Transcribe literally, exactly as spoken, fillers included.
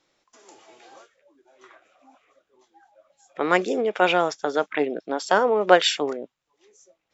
помоги мне пожалуйста запрыгнуть на самую большую